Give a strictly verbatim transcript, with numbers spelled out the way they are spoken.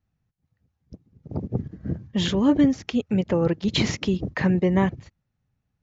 Жлобинский металлургический комбинат.